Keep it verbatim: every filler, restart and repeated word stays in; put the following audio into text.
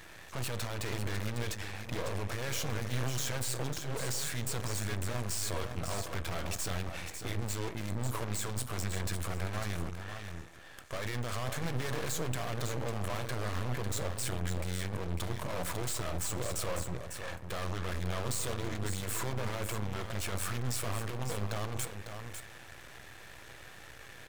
Sprecher teilte in Berlin mit, die europäischen Regierungschefs und U S-Vizepräsident Vance sollten auch beteiligt sein, ebenso E U-Kommissionspräsidentin von der Leyen. Bei den Beratungen werde es unter anderem um weitere Handlungsoptionen gehen, um Druck auf Russland zu erzeugen. Darüber hinaus solle über die Vorbereitung möglicher Friedensverhandlungen und damit